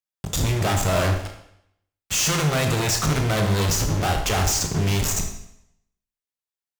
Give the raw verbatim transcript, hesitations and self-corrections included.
King Gutho. Should have made the list, could have made the list, but just missed.